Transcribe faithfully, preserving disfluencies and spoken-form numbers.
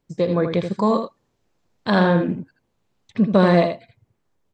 a bit more difficult. Um, but